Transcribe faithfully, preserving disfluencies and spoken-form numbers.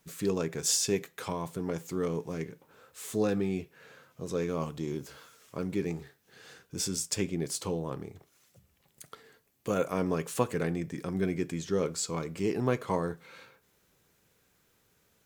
feel like a sick cough in my throat, like phlegmy. I was like, oh, dude, I'm getting, this is taking its toll on me. But I'm like, fuck it, I need the, I'm going to get these drugs. So I get in my car,